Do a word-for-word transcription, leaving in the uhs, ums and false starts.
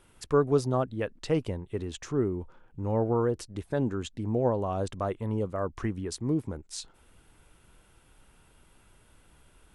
Pittsburgh was not yet taken, it is true, nor were its defenders demoralized by any of our previous movements.